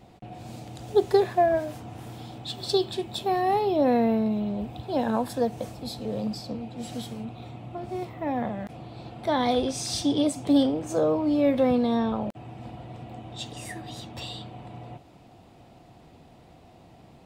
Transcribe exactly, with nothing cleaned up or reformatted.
Look at her. She's extra tired. Here, I'll flip it to you and see. Look at her. Guys, she is being so weird right now. She's sleeping.